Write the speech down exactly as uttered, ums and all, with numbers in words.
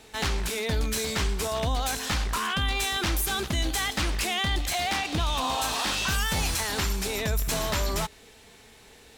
And hear me roar. I am something that you can't ignore. I am here for